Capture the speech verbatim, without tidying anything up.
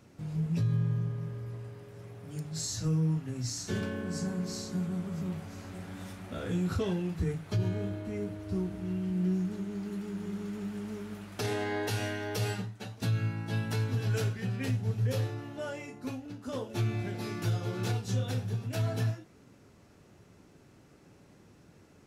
Nhưng sau này sinh ra sao anh không thể cố tiếp tục nữa. Lời biệt ly buồn đến mấy cũng không thể nào làm cho anh buồn ngã đến.